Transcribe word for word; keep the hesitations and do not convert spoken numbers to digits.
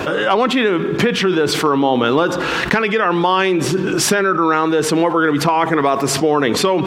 I want you to picture this for a moment. Let's kind of get our minds centered around this and what we're going to be talking about this morning. So